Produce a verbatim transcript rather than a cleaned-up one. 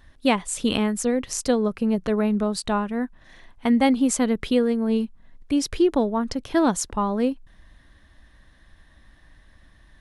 "Yes," he answered, still looking at the Rainbow's Daughter, and then he said appealingly, "These people want to kill us, Polly."